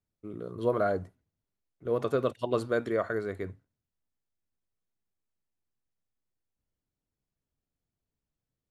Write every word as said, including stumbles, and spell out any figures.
النظام العادي، اللي هو انت تقدر تخلص بدري او حاجه زي كده.